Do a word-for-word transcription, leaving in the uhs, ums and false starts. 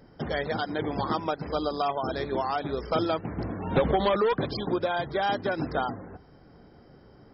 gashi annabi Muhammad sallallahu alaihi wa alihi wa sallam da kuma lokaci guda jajanta